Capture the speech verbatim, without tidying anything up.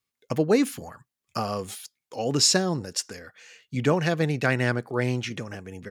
of a waveform of all the sound that's there. You don't have any dynamic range. You don't have any